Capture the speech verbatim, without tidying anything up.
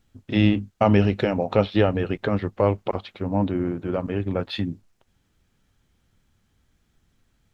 et américain. Bon, quand je dis américain, je parle particulièrement de, de l'Amérique latine.